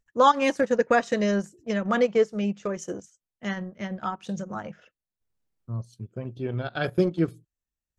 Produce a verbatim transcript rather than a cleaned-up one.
long answer to the question is, you know, money gives me choices and, and options in life. Awesome. Thank you. And I think you've